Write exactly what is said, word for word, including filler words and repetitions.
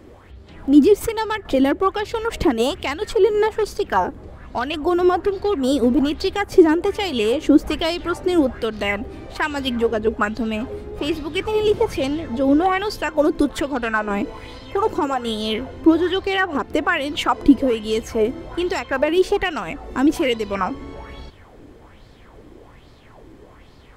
নিজের সিনেমার ট্রেলার প্রকাশ অনুষ্ঠানে কেন ছিলেন না স্বস্তিকা? অনেক গণমাধ্যম কর্মী অভিনেত্রীর কাছে জানতে চাইলে স্বস্তিকা এই প্রশ্নের উত্তর দেন সামাজিক যোগাযোগ মাধ্যমে। ফেসবুকে তিনি লিখেছেন, যৌন হেনস্থা কোনো তুচ্ছ ঘটনা নয়, কোনো ক্ষমা নেই এর। প্রযোজকেরা ভাবতে পারেন সব ঠিক হয়ে গিয়েছে, কিন্তু একেবারেই সেটা নয়। আমি ছেড়ে দেব না।